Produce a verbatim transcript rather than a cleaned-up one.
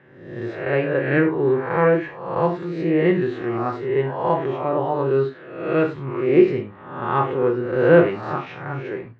of the industry must be obvious by the holidays earth creating afterwards an early such country.